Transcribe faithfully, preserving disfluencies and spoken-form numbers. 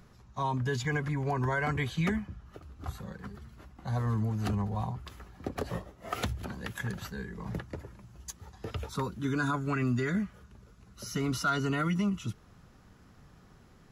Um, there's gonna be one right under here. Sorry, I haven't removed this in a while. So, and it clips, there you go. So you're gonna have one in there, same size and everything, just